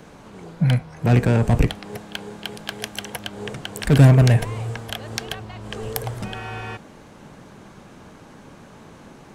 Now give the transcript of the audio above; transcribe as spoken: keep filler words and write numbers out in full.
Hmm, balik ke pabrik. Ke garmennya.